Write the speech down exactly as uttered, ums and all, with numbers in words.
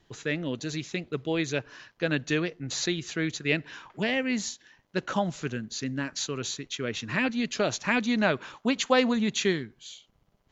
thing, or does he think the boys are going to do it and see through to the end? Where is the confidence in that sort of situation? How do you trust? How do you know? Which way will you choose?